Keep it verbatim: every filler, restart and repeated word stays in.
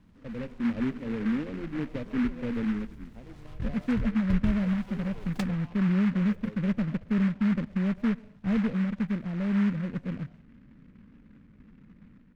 حضراتكم معلومة يوميا وبنطلع كل السادة المواطنين. أكيد إحنا بنتابع مع حضراتكم طبعا كل يوم. بنشكر حضرتك دكتور محمود الخياطي عضو المركز الإعلامي لهيئة الأسرة.